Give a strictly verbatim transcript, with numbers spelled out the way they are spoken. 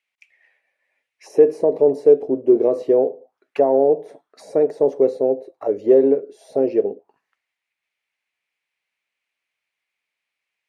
sept cent trente-sept route de Gracian, quarante, cinq cent soixante à Vielle-Saint-Girons